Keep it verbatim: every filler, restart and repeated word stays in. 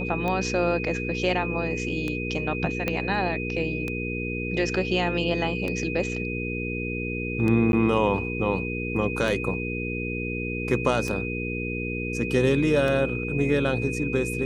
famoso que escogiéramos y que no pasaría nada, que yo escogía a Miguel Ángel Silvestre. No, no, no caigo. ¿Qué pasa? ¿Se quiere liar Miguel Ángel Silvestre